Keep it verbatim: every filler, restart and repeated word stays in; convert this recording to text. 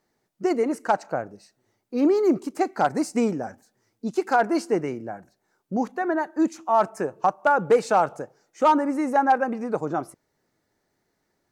Dedeniz kaç kardeş? Eminim ki tek kardeş değillerdir. İki kardeş de değillerdir. Muhtemelen üç artı, hatta beş artı. Şu anda bizi izleyenlerden biri de hocam